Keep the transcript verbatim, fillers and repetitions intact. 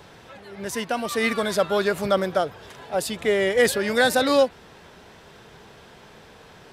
Necesitamos seguir con ese apoyo, es fundamental. Así que eso, y un gran saludo.